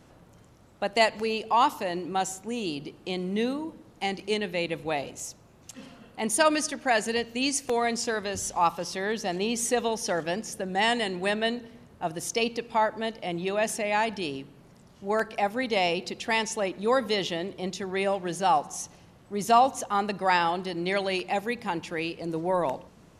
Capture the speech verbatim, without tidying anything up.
but that we often must lead in new and innovative ways. And so, Mister President, these Foreign Service officers and these civil servants, the men and women of the State Department and U S A I D, work every day to translate your vision into real results, results on the ground in nearly every country in the world.